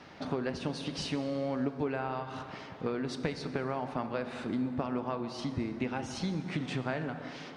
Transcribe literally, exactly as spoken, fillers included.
Entre la science-fiction, le polar, euh, le space opera, enfin bref, il nous parlera aussi des, des racines culturelles